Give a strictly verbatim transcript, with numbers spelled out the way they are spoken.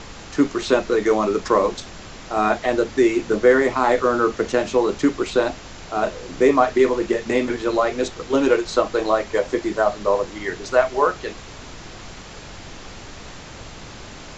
two percent they go into the pros, uh, and that the, the very high earner potential, the two percent, uh, they might be able to get name, image, and likeness, but limited at something like uh, fifty thousand dollars a year. Does that work? And